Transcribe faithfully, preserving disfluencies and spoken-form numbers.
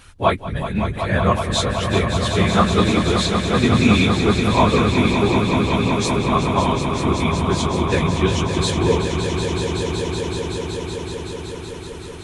White men care not for such things as being unbelievers, and indeed with the other people who that must pass through the invisible dangers of this world.